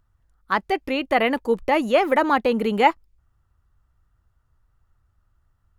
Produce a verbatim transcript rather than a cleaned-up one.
அத்தை ட்ரீட் தரேன்னு கூப்பிட்டா ஏன் விட மாட்டேங்கறீங்க?